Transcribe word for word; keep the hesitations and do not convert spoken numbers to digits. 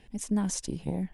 It's nasty here.